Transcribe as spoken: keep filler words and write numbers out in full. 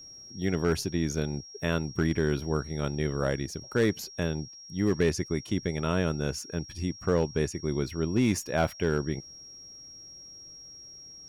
universities and, and breeders working on new varieties of grapes. And you were basically keeping an eye on this, and Petite Pearl basically was released after being